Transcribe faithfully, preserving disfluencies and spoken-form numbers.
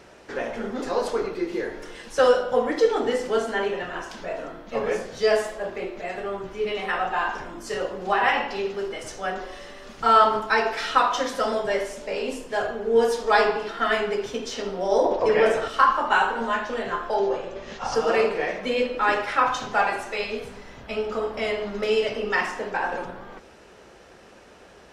bedroom. Mm-hmm. Tell us what you did here. So original, this was not even a master bedroom. It okay. was just a big bedroom, didn't have a bathroom. So what I did with this one, um, I captured some of the space that was right behind the kitchen wall. Okay. It was half a bathroom actually and a hallway. So uh, what okay. I did, I captured that space and, and made a master bathroom.